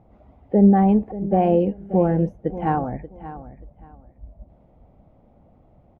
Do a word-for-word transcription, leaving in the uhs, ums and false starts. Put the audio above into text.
The ninth bay forms the tower.